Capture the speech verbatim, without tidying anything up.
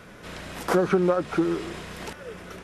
Kaşındaki